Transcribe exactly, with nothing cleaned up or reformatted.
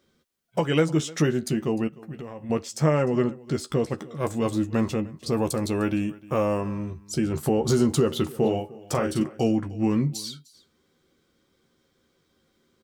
Okay, let's go straight into it because we, we don't have much time. We're going to discuss, like as we've mentioned several times already, um, season four, season two, episode four, titled "Old Wounds."